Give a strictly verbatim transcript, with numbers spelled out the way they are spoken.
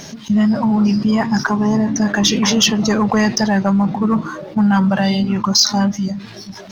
Iran ubu Libya akaba yaratakaje ijisho rye ubwo yataraga amakuru mu ntambara ya Yugoslavia